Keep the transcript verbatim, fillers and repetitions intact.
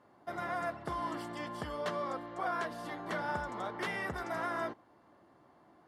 Тушь течет по щекам, обидно.